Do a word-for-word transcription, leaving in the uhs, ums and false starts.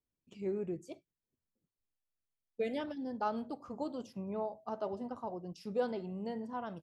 게으르지? 왜냐면은 나는 또 그것도 중요하다고 생각하거든. 주변에 있는 사람이